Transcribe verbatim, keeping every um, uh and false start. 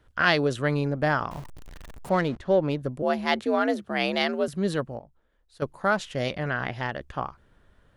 I was ringing the bell. Corny told me the boy had you on his brain and was miserable, so Crossjay and I had a talk.